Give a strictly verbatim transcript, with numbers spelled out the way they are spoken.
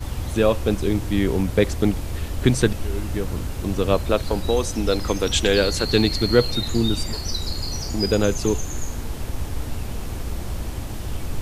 sehr oft, wenn es irgendwie um Backspin-Künstler, die wir irgendwie auf unserer Plattform posten, dann kommt halt schnell, ja, das hat ja nichts mit Rap zu tun, das ist mir dann halt so,